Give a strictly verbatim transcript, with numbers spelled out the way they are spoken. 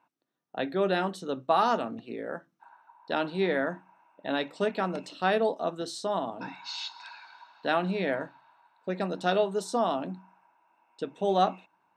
I go down to the bottom here, down here, and I click on the title of the song, down here, click on the title of the song to pull up